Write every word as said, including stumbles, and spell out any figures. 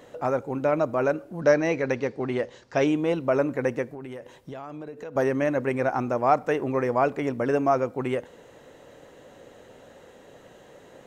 அதற்கு உண்டான பலன் உடனே கிடைக்கக்கூடிய, கைமேல் பலன் கிடைக்கக்கூடிய, யாமிருக்க பயமேன் அப்படிங்கிற அந்த வார்த்தை உங்களுடைய வாழ்க்கையில் பலிதமாகக்கூடிய